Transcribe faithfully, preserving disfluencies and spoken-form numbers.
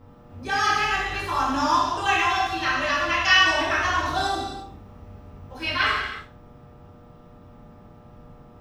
ย่าแค่นั้นไปสอนน้องด้วยนะว่าทีหลังเวลาเขานัดเก้าโมงให้มาเก้าโมงครึ่งโอเคปะ